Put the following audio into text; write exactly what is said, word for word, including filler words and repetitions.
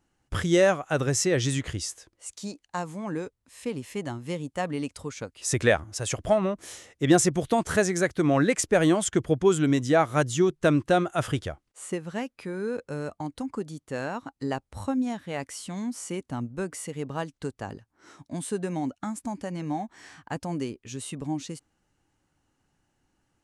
Prière adressée à Jésus-Christ. Ce qui, avouons-le, fait l'effet d'un véritable électrochoc. C'est clair, ça surprend, non? Eh bien, c'est pourtant très exactement l'expérience que propose le média Radio Tam Tam Africa. C'est vrai que, euh, en tant qu'auditeur, la première réaction, c'est un bug cérébral total. On se demande instantanément « Attendez, je suis branché